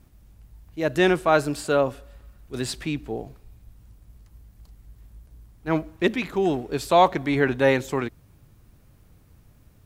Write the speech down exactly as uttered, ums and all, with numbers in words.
He identifies himself with his people. Now, it'd be cool if Saul could be here today and sort of